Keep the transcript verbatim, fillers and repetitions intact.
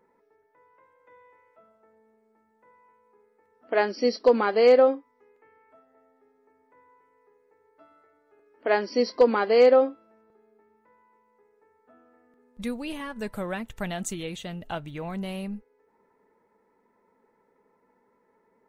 Francisco Madero, Francisco Madero. Do we have the correct pronunciation of your name?